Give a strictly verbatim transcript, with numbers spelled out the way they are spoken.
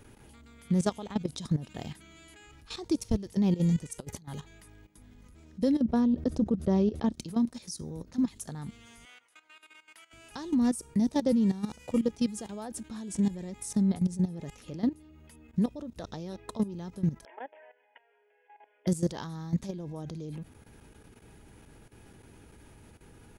نزقل عبجخ نردايا حتى تفلطنا لين انت تصويتنا لا بمبال اتو قداي ارتيبام كحزو تمحت سنام الماز نتادنينا كل تيب زعوات بهال زنبرت سمع نزنبرت هيلن نقرب دقايق قويلة بمدرمات ازرقان تايلو بواد ليلو